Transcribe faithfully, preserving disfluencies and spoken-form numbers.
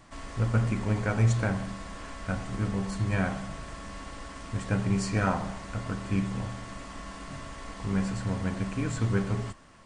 da partícula em cada instante. Portanto, eu vou desenhar no instante inicial a partícula começa a se movimentar aqui, o seu vetor